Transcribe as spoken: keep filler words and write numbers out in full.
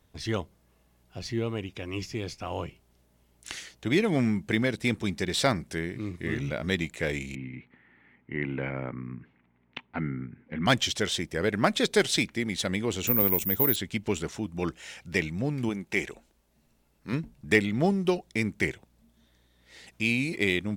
nació, ha sido americanista y hasta hoy. Tuvieron un primer tiempo interesante, uh-huh. el América y el, um, um, el Manchester City. A ver, Manchester City, mis amigos, es uno de los mejores equipos de fútbol del mundo entero. ¿Mm? Del mundo entero. Y eh, en un